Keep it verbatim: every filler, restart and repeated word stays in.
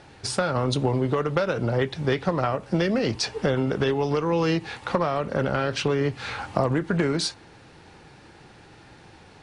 Sounds when we go to bed at night, they come out and they mate, and they will literally come out and actually uh, reproduce.